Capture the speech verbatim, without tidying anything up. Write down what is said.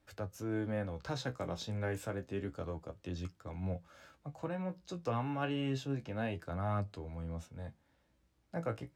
ふたつめの他者から信頼されているかどうかっていう実感も、まあ、これもちょっとあんまり正直ないかなと思いますね。なんか結